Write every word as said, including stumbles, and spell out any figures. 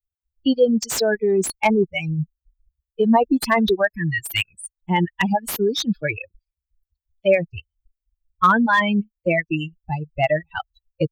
eating disorders, anything, it might be time to work on those things. And I have a solution for you. Therapy. Online therapy by BetterHelp. It's